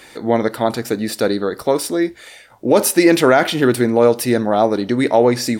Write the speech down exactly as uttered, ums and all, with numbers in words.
one of the contexts that you study very closely. What's the interaction here between loyalty and morality? Do we always see